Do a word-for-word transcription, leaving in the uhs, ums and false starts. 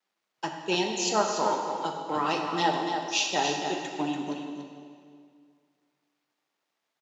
A thin circle of bright metal showed between them.